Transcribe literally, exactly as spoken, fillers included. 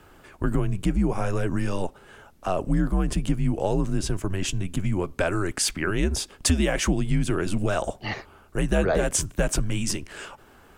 We're going to give you a highlight reel. Uh, we are going to give you all of this information to give you a better experience to the actual user as well. Right? That, right. That's that's amazing.